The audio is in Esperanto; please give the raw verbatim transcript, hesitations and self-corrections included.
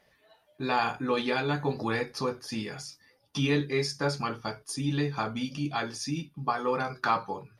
La lojala konkurenco scias, kiel estas malfacile havigi al si valoran kapon.